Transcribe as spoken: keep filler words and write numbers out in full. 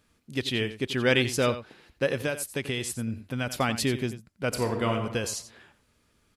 get you get you ready. So that if that's the case, then then that's fine too, because that's where we're going with this.